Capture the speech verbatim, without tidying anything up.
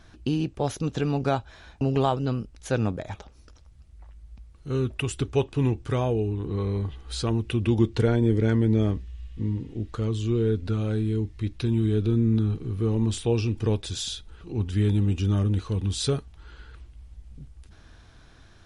i posmatramo ga uglavnom crno-belo. E, to ste potpuno u pravu. E, samo to dugo trajanje vremena ukazuje da je u pitanju jedan veoma složen proces odvijanja međunarodnih odnosa.